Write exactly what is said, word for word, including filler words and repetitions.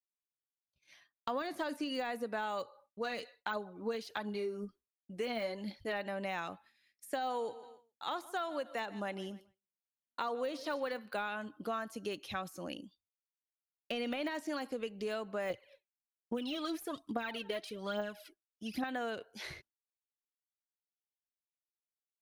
I want to talk to you guys about what I wish I knew then that I know now. So also with that money, I wish I would have gone gone to get counseling. And it may not seem like a big deal, but when you lose somebody that you love, you kind of